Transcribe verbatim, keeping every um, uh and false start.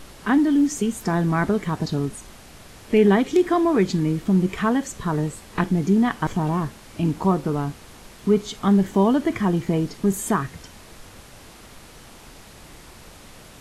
Andalusi-style marble capitals. They likely come originally from the Caliph's palace at Medina al-Farah in Córdoba, which on the fall of the Caliphate was sacked.